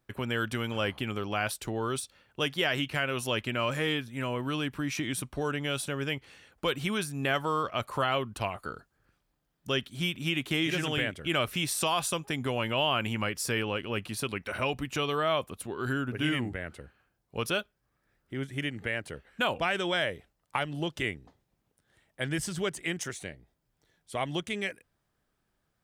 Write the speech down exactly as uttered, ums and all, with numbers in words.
like when they were doing like, you know, their last tours, like, yeah, he kind of was like, you know, hey, you know, I really appreciate you supporting us and everything. But he was never a crowd talker. Like he'd, he'd occasionally, he you know, if he saw something going on, he might say like, like you said, like to help each other out. That's what we're here to but do. He didn't banter. What's that? He was, he didn't banter. No. By the way, I'm looking, and this is what's interesting. So I'm looking at